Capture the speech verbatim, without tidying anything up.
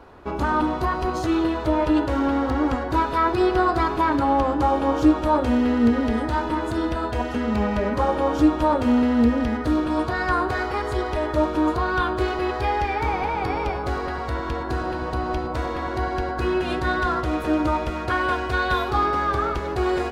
タンパクしている鏡の中のもう一人、私の時のもう一人、君が話して僕は聞いて、ピーナッツの